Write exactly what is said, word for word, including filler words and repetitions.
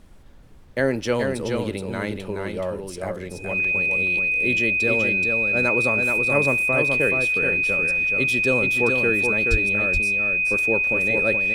Aaron Jones, Aaron Jones only getting nine total nine yards, yards, averaging one point eight. A J Dillon, Dillon, and that was on and that was on, that was on five, five carries, carries for Aaron Jones. A J Dillon, four carries, nineteen yards, yards for four point eight. Like